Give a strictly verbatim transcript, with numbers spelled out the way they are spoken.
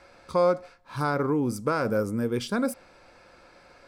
خواد هر روز بعد از نوشتن